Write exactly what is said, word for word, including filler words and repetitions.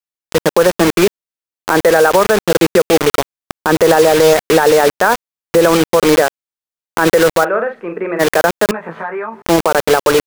que se puede sentir ante la labor del servicio público, ante la, le la lealtad de la uniformidad, ante los valores que imprimen el carácter necesario como para que la policía